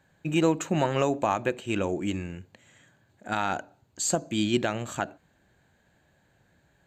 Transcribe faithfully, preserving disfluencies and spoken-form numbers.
กิโลทุ่มังโลป่าเบกฮิโลอินอ่าสปีดังขัด